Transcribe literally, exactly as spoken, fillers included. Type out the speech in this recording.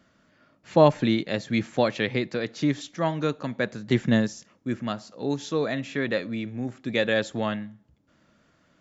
Fourthly, as we forge ahead to achieve stronger competitiveness, we must also ensure that we move together as one.